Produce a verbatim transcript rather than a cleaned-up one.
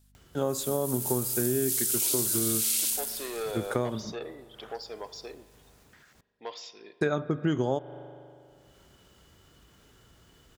Inspiration à me conseiller quelque chose de, Je te conseille de euh, calme. Marseille. Je te conseille Marseille. Marseille. C'est un peu plus grand.